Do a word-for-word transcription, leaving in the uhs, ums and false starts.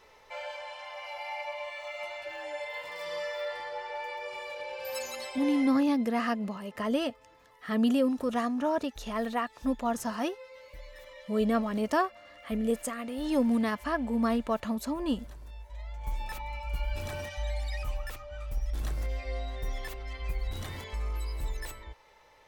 उनी नयाँ ग्राहक भएकाले हामीले उनको राम्ररी ख्याल राख्नुपर्छ है। होइन भने त हामीले चाँडै यो मुनाफा गुमाइपठाउँछौँ नि।